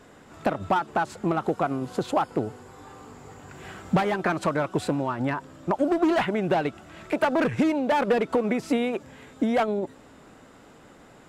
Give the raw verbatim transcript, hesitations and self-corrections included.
terbatas melakukan sesuatu. Bayangkan saudaraku semuanya, na'udzubillah min dzalik, kita berhindar dari kondisi yang